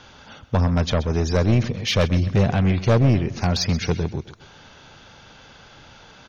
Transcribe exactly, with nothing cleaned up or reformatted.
محمد جواد ظریف شبیه به امیرکبیر ترسیم شده بود.